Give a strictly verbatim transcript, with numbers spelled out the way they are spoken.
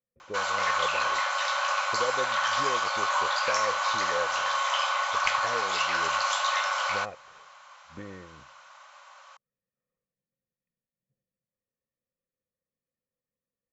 going on in my body. Because I've been dealing with this for far too long now. I'm tired of being not being